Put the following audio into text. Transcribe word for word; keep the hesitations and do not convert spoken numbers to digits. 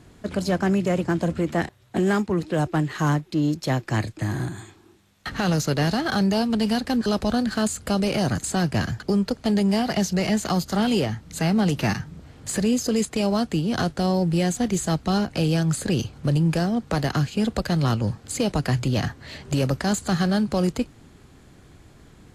Kerja kami dari kantor berita enam puluh delapan H di Jakarta. Halo saudara, Anda mendengarkan laporan khas K B R Saga. Untuk pendengar S B S Australia, saya Malika. Sri Sulistiawati atau biasa disapa Eyang Sri meninggal pada akhir pekan lalu. Siapakah dia? Dia bekas tahanan politik